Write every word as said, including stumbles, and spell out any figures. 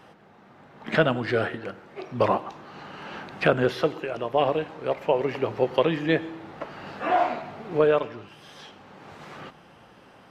كان مجاهدا براء، كان يستلقي على ظهره ويرفع رجله فوق رجله ويرجز.